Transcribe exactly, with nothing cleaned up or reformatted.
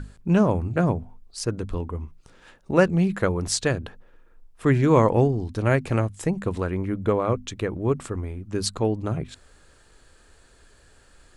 "No, no," said the pilgrim. "Let me go instead, for you are old, and I cannot think of letting you go out to get wood for me this cold night."